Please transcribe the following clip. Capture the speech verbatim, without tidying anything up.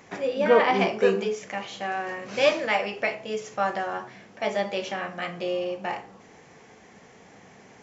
ya I had group discussion then like we practice for the presentation on Monday but